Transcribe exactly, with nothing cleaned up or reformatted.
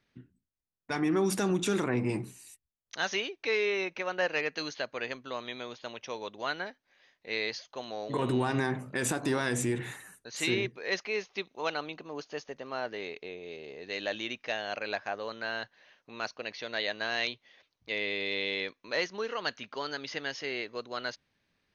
También me gusta mucho el reggae. Ah, sí, ¿qué, qué banda de reggae te gusta? Por ejemplo, a mí me gusta mucho Godwana. eh, es como un... Gondwana, esa te iba a decir. Sí, Sí. es que es tipo, bueno, a mí que me gusta este tema de, eh, de la lírica relajadona, más conexión a Yanai. Eh, es muy romanticón, a mí se me hace Godwana